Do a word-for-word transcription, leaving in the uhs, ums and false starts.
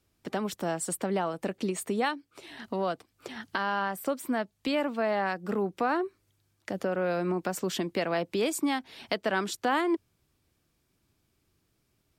потому что составляла трек-листы я. Вот. А, собственно, первая группа, которую мы послушаем, первая песня, это «Рамштайн».